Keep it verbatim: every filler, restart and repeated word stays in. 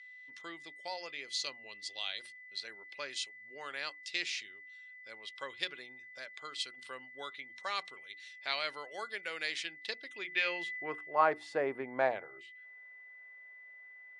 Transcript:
improve the quality of someone's life as they replace worn-out tissue that was prohibiting that person from working properly. However, organ donation typically deals with life-saving matters.